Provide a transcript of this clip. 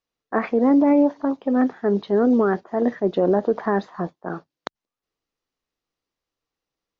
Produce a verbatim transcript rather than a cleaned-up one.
اخیراً دریافتم که من همچنان معطل خجالت و ترس هستم.